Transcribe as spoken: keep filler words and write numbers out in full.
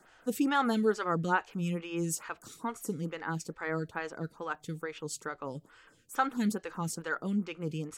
The female members of our Black communities have constantly been asked to prioritize our collective racial struggle, sometimes at the cost of their own dignity and